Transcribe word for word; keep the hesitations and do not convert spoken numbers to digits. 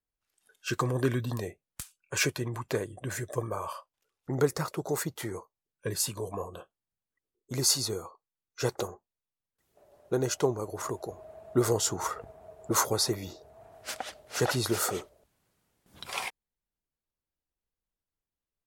J'ai commandé le dîner, acheté une bouteille de vieux pommard, une belle tarte aux confitures, elle est si gourmande. Il est six heures, j'attends. La neige tombe à gros flocons, le vent souffle, le froid sévit. J'attise le feu.